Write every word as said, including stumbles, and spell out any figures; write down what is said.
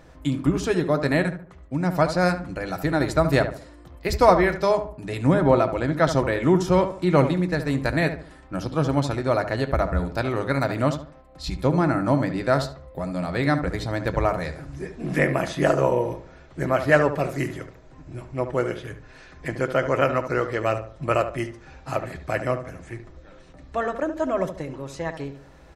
Incluso llegó a tener una falsa relación a distancia. Esto ha abierto de nuevo la polémica sobre el uso y los límites de Internet. Nosotros hemos salido a la calle para preguntarle a los granadinos si toman o no medidas cuando navegan precisamente por la red. De- demasiado, demasiado parcillo. No, no puede ser. Entre otras cosas, no creo que Brad Pitt hable español, pero en fin. Por lo pronto no los tengo, o sea que